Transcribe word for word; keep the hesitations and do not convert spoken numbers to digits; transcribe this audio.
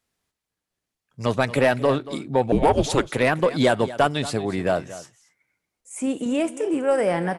Nos van creando, y vamos creando y adoptando inseguridades. Sí, y este libro de Ana